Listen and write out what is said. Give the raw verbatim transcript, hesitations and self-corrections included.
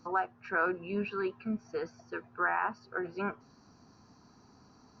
electrode usually consists of brass or zinc